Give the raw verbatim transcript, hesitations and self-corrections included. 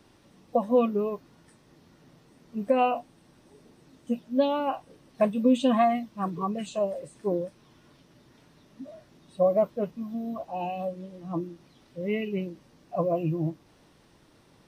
बहुत लोग उनका जितना कंट्रीब्यूशन है हम हमेशा इसको स्वागत करती हूँ और हम रियली आभारी हूँ।